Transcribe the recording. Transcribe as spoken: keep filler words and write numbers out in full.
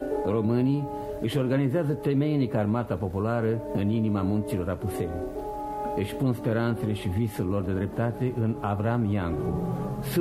Românii își organizează temeinic armata populară în inima munților Apuseni. Își pun speranțele și visul lor de dreptate în Avram Iancu,